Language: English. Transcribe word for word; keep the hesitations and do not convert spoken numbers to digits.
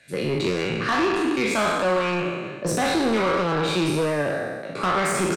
that you're doing. How do you keep yourself going, especially when you're working on issues where progress takes